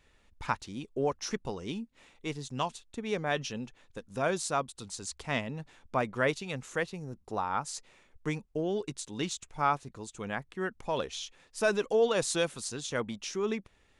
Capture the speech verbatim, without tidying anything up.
putty or tripoli, it is not to be imagined that those substances can, by grating and fretting the glass, bring all its least particles to an accurate polish, so that all their surfaces shall be truly